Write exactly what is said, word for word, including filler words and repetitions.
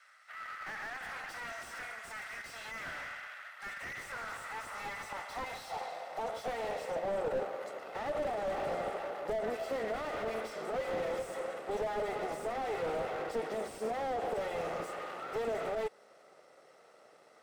Will change the world. I believe that we cannot reach greatness without a desire to do small things in a great